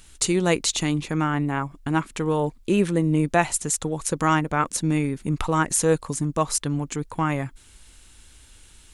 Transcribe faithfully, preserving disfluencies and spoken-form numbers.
Too late to change her mind now, and after all, Evelyn knew best as to what a bride about to move in polite circles in Boston would require.